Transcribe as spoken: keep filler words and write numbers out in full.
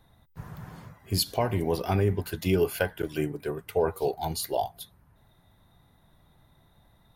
His party was unable to deal effectively with the rhetorical onslaught.